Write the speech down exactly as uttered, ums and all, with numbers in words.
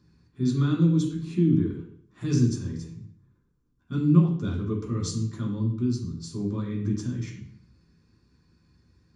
His manner was peculiar, hesitating, and not that of a person come on business or by invitation.